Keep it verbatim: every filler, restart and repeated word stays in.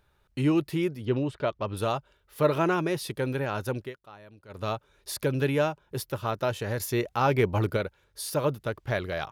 ईओथिड-यमूस का कब्ज़ा फ़रग़ना में सिकंदर आज़म के कायम करदा सिकंदरिया इस्तिख़ाता शहर से आगे बढ़कर सग़द तक फैल गया।